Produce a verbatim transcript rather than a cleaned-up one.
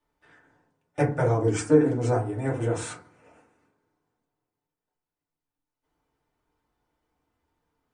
Hep beraber işte elimizden geleni yapacağız.